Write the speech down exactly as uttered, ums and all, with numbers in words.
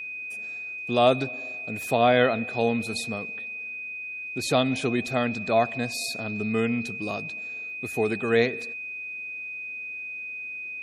Blood and fire and columns of smoke. The sun shall be turned to darkness and the moon to blood before the great